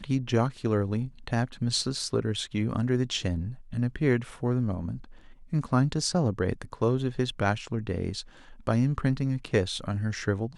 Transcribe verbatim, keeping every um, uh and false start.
He jocularly tapped Missus Sliderskew under the chin, and appeared, for the moment, inclined to celebrate the close of his bachelor days by imprinting a kiss on her shriveled